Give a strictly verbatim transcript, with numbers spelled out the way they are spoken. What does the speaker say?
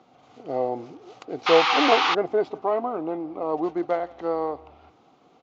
Um, and so anyway, we're going to finish the primer, and then uh, we'll be back uh,